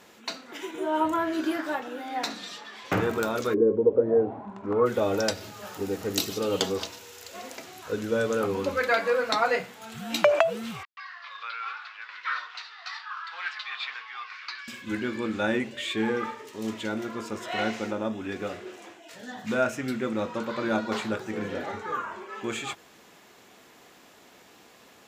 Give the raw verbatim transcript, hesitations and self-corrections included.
हम वीडियो कर रहे हैं। ये बरार भाई का अबू बकर ये रोल डाल है, ये देखो जी कितना जबरदस्त अजवाय वाला रोल। तो चाचे को ना ले। अगर ये वीडियो थोड़ी सी भी अच्छी लगी हो तो प्लीज वीडियो को लाइक शेयर और चैनल को सब्सक्राइब करना ना भूलिएगा। मैं ऐसी वीडियो बनाता हूँ, पता नहीं आपको अच्छी लगती कि नहीं लगती, कोशिश